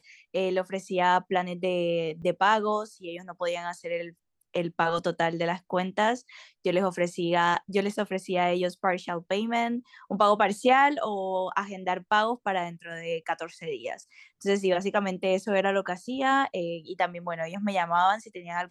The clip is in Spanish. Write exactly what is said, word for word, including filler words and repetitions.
eh, le ofrecía planes de, de pago, si ellos no podían hacer el, el pago total de las cuentas, yo les ofrecía, yo les ofrecía a ellos partial payment, un pago parcial o agendar pagos para dentro de catorce días. Entonces sí, básicamente eso era lo que hacía, eh, y también, bueno, ellos me llamaban si tenían